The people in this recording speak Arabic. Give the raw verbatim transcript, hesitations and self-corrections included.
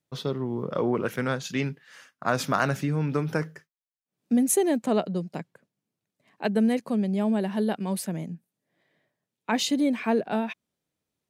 وأول ألفين وعشرين عاش معنا فيهم دمتك. من سنة انطلق دمتك، قدمنا لكم من يومها لهلأ موسمين، عشرين حلقة